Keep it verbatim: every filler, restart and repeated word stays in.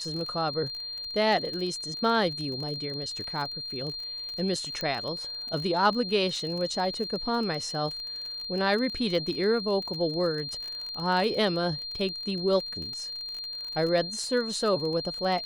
Missus Micawber. That, at least, is my view, my dear Mister Copperfield and Mister Traddles, of the obligation which I took upon myself when I repeated the irrevocable words, I, Emma, take thee Wilkins. I read the service over with a flat